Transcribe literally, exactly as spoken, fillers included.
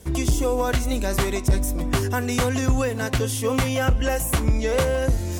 You show all these niggas where they text me, and the only way not to show me a blessing, yeah.